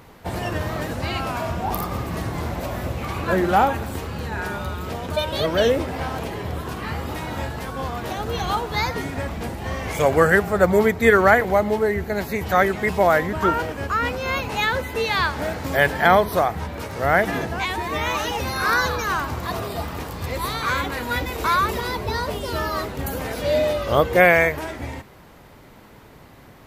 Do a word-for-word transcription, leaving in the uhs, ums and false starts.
Are you loud? Yeah. You ready? Yeah, we all ready. So we're here for the movie theater, right? What movie are you gonna see? Tell your people on YouTube. Anna and Elsa. And Elsa, right? Elsa and Anna. It's Anna. Anna and Elsa. Okay.